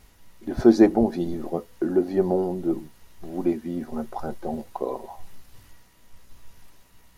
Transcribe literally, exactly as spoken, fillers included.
Il faisait bon vivre, le vieux monde voulait vivre un printemps encore.